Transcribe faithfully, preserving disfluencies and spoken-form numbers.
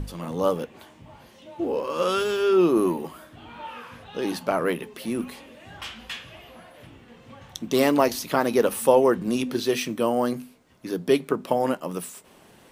And I love it. Whoa! Look, he's about ready to puke. Dan likes to kind of get a forward knee position going. He's a big proponent of the